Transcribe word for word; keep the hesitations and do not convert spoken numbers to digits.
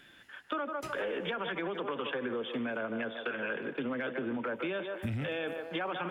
Τώρα, ε, διάβασα και εγώ το πρώτο σέλιδο σήμερα μιας, ε, της Μεγάλης Δημοκρατίας. Mm-hmm. Ε, διάβασα